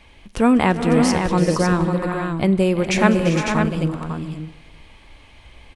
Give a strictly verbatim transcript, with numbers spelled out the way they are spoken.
thrown Abdurus upon the ground, and they were trembling upon him.